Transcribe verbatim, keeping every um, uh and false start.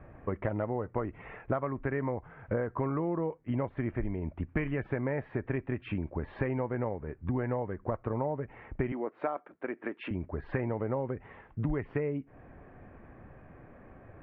e Cannavò, e poi la valuteremo eh, con loro. I nostri riferimenti per gli sms tre tre cinque sei nove nove due nove quattro nove, per i WhatsApp tre tre cinque sei nove nove due sei